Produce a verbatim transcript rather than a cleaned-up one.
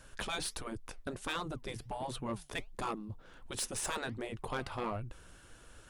close to it and found that these balls were of thick gum, which the sun had made quite hard.